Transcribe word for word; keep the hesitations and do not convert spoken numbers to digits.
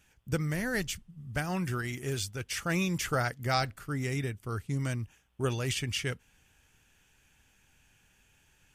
The marriage boundary is the train track God created for human relationship.